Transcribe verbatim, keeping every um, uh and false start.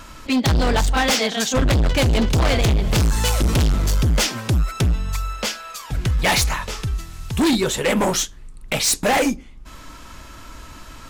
Pintando las paredes, resuelven lo que bien pueden. Ya está. Tú y yo seremos Spray